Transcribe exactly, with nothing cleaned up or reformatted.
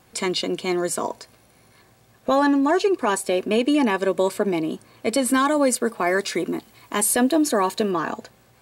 tension can result. While an enlarging prostate may be inevitable for many, it does not always require treatment, as symptoms are often mild.